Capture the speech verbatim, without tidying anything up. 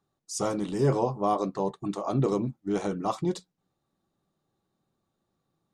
Seine Lehrer waren dort unter anderem Wilhelm Lachnit